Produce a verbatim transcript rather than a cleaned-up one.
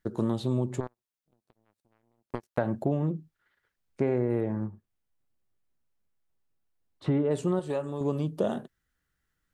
se conoce mucho Cancún, que sí, es una ciudad muy bonita.